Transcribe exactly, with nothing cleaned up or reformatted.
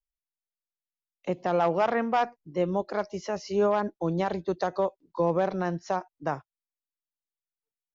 Eta laugarren bat demokratizazioan oinarritutako gobernantza da.